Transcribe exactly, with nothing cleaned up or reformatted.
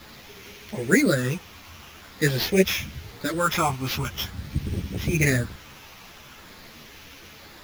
A relay is a switch that works off of a switch. So you can have